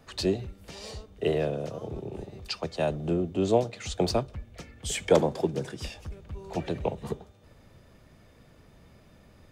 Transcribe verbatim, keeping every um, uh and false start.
écouté. Et euh, je crois qu'il y a deux, deux ans, quelque chose comme ça. Superbe intro de batterie. Complètement.